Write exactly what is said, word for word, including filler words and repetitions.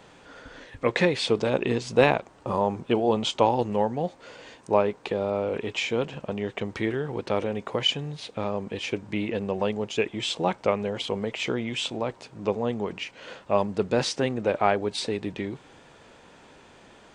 Okay, so that is that. Um, it will install normal, like uh, it should on your computer without any questions. Um, it should be in the language that you select on there, so make sure you select the language. Um, the best thing that I would say to do